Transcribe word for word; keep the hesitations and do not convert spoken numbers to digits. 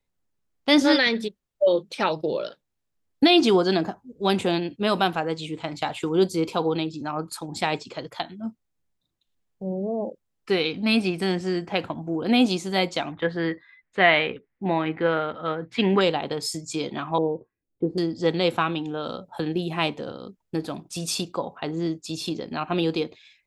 但是那一集就跳过了。那一集我真的看完全没有办法再继续看下去，我就直接跳过那一集，然后从下一集开始看了。哦，对，那一集真的是太恐怖了。那一集是在讲，就是在某一个呃近未来的世界，然后就是人类发明了很厉害的那种机器狗还是机器人，然后他们有点